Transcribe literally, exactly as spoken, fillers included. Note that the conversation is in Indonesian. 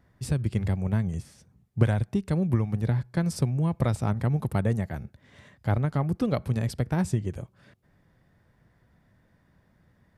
bisa bikin kamu nangis, berarti kamu belum menyerahkan semua perasaan kamu kepadanya kan? Karena kamu tuh nggak punya ekspektasi gitu.